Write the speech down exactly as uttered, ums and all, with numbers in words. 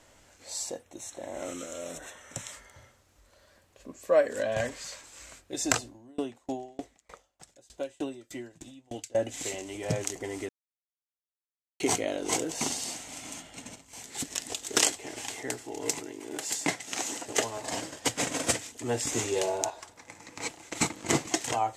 set this down. Uh, some fright rags. This is really cool, especially if you're an Evil Dead fan. You guys are gonna get a kick out of this. Gotta be kind of careful opening this. Don't want to mess the uh, box